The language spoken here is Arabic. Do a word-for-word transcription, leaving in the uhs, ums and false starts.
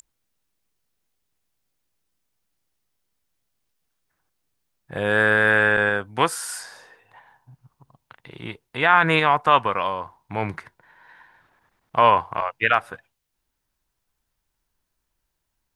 أه بص، ي- يعني يعتبر اه ممكن. اه اه بيلعب في.